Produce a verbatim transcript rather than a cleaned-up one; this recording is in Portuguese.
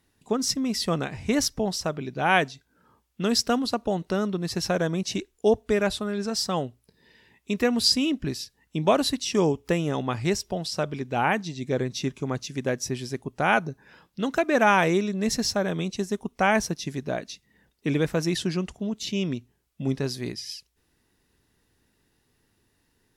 Quando se menciona responsabilidade, não estamos apontando necessariamente operacionalização. Em termos simples, embora o C T O tenha uma responsabilidade de garantir que uma atividade seja executada, não caberá a ele necessariamente executar essa atividade. Ele vai fazer isso junto com o time, muitas vezes.